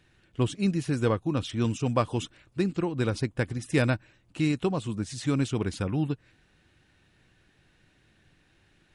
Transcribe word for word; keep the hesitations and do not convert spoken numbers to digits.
Los índices de vacunación son bajos dentro de la secta cristiana que toma sus decisiones sobre salud